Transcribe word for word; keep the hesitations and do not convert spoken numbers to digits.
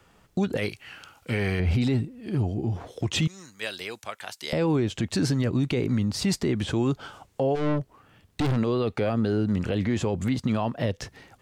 ud af øh, hele rutinen med at lave podcast. Det er jo et stykke tid siden, jeg udgav min sidste episode, og det har noget at gøre med min religiøse overbevisning om, at